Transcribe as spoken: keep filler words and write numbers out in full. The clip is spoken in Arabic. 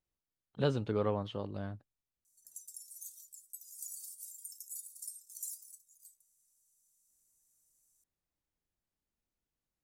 لازم تجربها ان شاء الله يعني.